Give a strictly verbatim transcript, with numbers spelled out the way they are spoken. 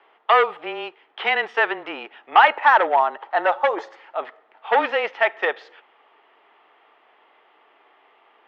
of the Canon seven D, my Padawan, and the host of Jose's Tech Tips.